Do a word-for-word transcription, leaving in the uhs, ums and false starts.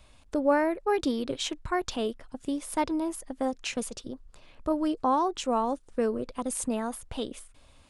The word or deed should partake of the suddenness of electricity, but we all draw through it at a snail's pace.